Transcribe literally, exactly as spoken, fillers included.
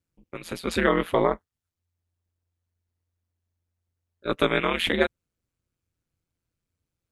Eu não sei se você já ouviu falar. Eu também não cheguei.